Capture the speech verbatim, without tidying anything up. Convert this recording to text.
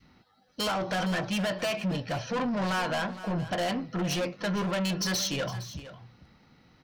L'alternativa tècnica formulada comprèn projecte d'urbanització.